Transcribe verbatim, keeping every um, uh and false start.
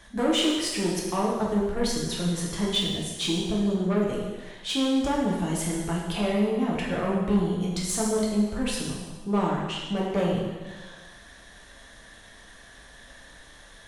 Though she excludes all other persons from his attention as cheap and unworthy, she indemnifies him by carrying out her own being into somewhat impersonal, large, mundane,